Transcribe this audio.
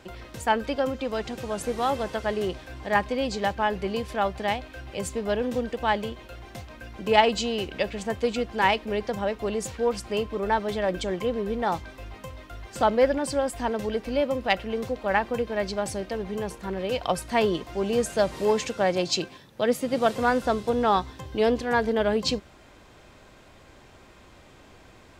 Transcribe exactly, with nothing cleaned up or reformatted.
शांति committee बैठक बसिब। गतकाली राति जिलापाल Dilip Routray, SP Varun गुंटुपाली, DIG doctor Satyajit नायक मिलित भाव पुलिस फोर्स नहीं पुराना बजार अंचल में विभिन्न संवेदनशील स्थान बुली और पेट्रोलिंग को कड़ाकड़ी करा सहित विभिन्न स्थान में अस्थायी पुलिस पोस्ट करा जायछि। परिस्थिति वर्तमान संपूर्ण नियंत्रणाधीन रही।